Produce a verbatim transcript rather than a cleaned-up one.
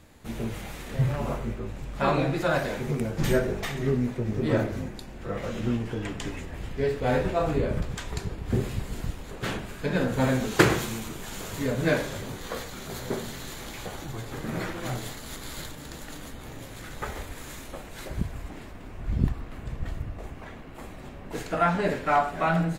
Hitung. Hitung. Kamu bisa aja. Hitung ya. Lihat ya. Belum hitung. Iya. Berapa? Belum hitung. Ya sebelah itu kamu lihat. Benar sekarang itu. Iya benar. Terakhir kapan